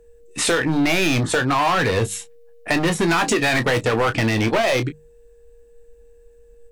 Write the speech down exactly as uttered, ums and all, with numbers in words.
certain names, certain artists, and this is not to denigrate their work in any way,